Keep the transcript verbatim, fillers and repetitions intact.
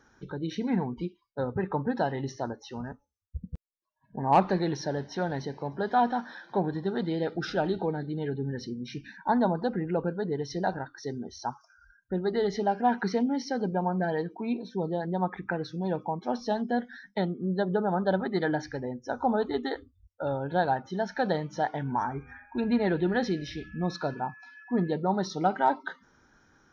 circa dieci minuti eh, per completare l'installazione. Una volta che l'installazione si è completata, come potete vedere uscirà l'icona di Nero duemilasedici. Andiamo ad aprirlo per vedere se la crack si è messa. Per vedere se la crack si è messa dobbiamo andare qui, su, andiamo a cliccare su Nero Control Center e dobbiamo andare a vedere la scadenza. Come vedete Uh, ragazzi, la scadenza è mai, quindi Nero duemilasedici non scadrà. Quindi abbiamo messo la crack